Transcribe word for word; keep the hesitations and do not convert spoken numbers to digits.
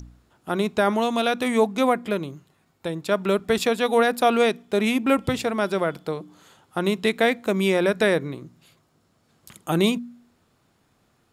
आणि त्यामुळे मला ते योग्य वाटलं नाही. त्यांच्या ब्लड प्रेशरच्या गोळ्या चालू आहेत तरीही ब्लड प्रेशर माझं वाढतं आणि ते काही कमी यायला तयार नाही. आणि